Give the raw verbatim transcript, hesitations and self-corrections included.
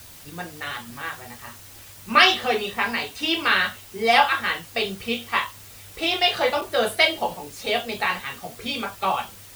นี่มันนานมากเลยนะคะไม่เคยมีครั้งไหนที่มาแล้วอาหารเป็นพิษค่ะพี่ไม่เคยต้องเจอเส้นผมของเชฟในจานอาหารของพี่มาก่อน